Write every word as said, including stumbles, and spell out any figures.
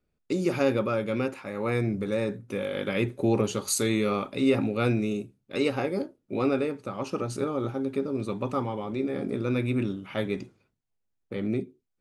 اي حاجه بقى، جماد، حيوان، بلاد، آه، لعيب كوره، شخصيه، اي مغني، اي حاجه. وانا ليا بتاع عشر اسئله ولا حاجه كده بنظبطها مع بعضينا، يعني اللي انا اجيب الحاجه دي. فاهمني؟